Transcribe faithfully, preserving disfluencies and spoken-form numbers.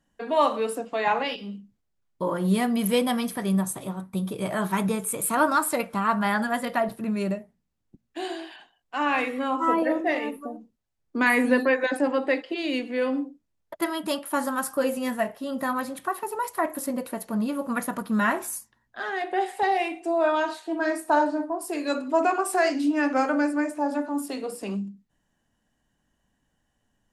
Foi boa, viu? Você foi além. Olha, me veio na mente e falei, nossa, ela tem que. Ela vai descer. Se ela não acertar, mas ela não vai acertar de primeira. Ai, nossa, Ai, eu tava. perfeito. Mas Sim. depois dessa eu vou ter que ir, viu? Eu também tenho que fazer umas coisinhas aqui, então a gente pode fazer mais tarde, se você ainda estiver disponível, conversar um pouquinho mais. Ai, perfeito. Eu acho que mais tarde eu consigo. Eu vou dar uma saidinha agora, mas mais tarde eu consigo, sim.